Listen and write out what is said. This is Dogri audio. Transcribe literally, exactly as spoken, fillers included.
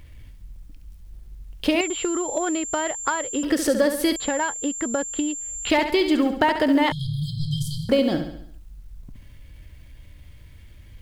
खेढ शुरू होने पर हर इक सदस्य छड़ा इक बक्खी क्षैतिज रूपै कन्नै न।